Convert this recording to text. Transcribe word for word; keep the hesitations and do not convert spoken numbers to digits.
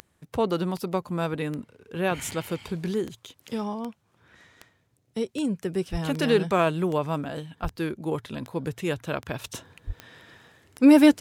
podd. Du måste bara komma över din rädsla för publik. Ja, jag är inte bekväm. Kan inte du bara lova mig att du går till en K B T-terapeut? Men jag vet,